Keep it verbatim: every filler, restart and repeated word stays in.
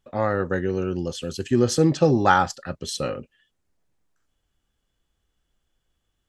our regular listeners, if you listen to last episode,